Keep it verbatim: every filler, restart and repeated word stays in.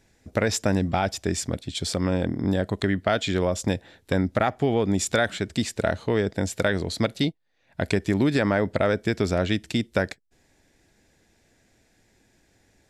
prestane báť tej smrti, čo sa mne ako keby páči, že vlastne ten prapôvodný strach všetkých strachov je ten strach zo smrti. A keď tí ľudia majú práve tieto zážitky, tak